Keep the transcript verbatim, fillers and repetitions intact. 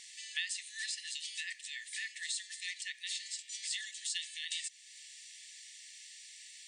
Massey Ferguson is a factory certified technicians, zero percent finance.